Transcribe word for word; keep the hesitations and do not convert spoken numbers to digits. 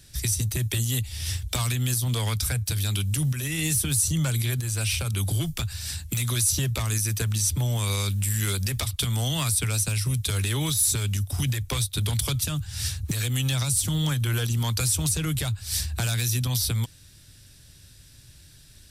L'électricité payée par les maisons de retraite vient de doubler, et ceci malgré des achats de groupes négociés par les établissements euh, du département. À cela s'ajoutent les hausses du coût des postes d'entretien, des rémunérations et de l'alimentation. C'est le cas à la résidence